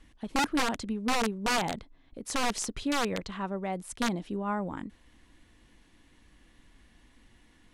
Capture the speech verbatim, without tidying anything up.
I think we ought to be really red. It's sort of superior to have a red skin if you are one.